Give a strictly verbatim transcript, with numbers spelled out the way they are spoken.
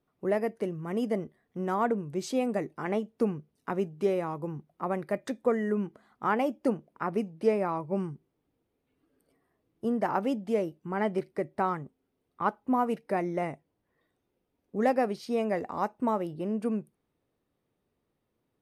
உலகத்தில் மனிதன் நாடும் விஷயங்கள் அனைத்தும் அவித்யாகும். அவன் கற்றுக்கொள்ளும் அனைத்தும் அவித்யாகும். இந்த அவித்யை மனதிற்குத்தான், ஆத்மாவிற்கு அல்ல. உலக விஷயங்கள் ஆத்மாவை என்றும்